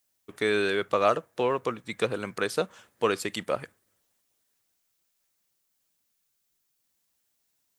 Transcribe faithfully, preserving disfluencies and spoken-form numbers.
que debe pagar por políticas de la empresa por ese equipaje.